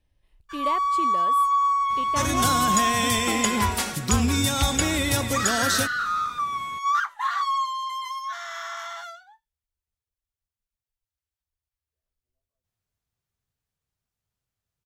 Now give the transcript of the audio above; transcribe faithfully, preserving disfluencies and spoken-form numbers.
टीडॅपची लस दुनिया में अब रोशन